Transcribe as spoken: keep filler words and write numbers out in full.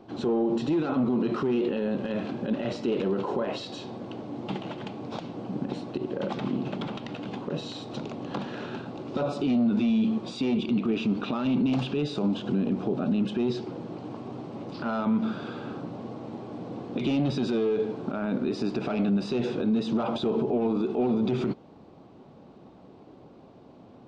So to do that, I'm going to create a, a, an S data request. S data request. That's in the Sage Integration Client namespace, so I'm just going to import that namespace. Um, again, this is a uh, this is defined in the S I F, and this wraps up all of the, all of the different